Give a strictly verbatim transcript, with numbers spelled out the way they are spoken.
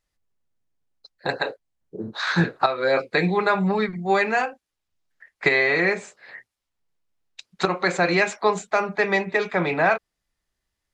A ver, tengo una muy buena que es, ¿tropezarías constantemente al caminar